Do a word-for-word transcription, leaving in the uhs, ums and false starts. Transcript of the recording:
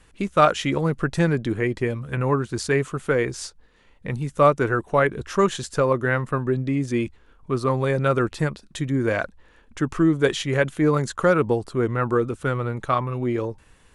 He thought she only pretended to hate him in order to save her face, and he thought that her quite atrocious telegram from Brindisi was only another attempt to do that, to prove that she had feelings credible to a member of the feminine commonweal.